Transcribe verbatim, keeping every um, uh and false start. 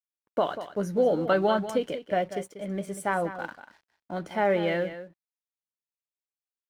spot was won by one ticket purchased in Mississauga, Ontario.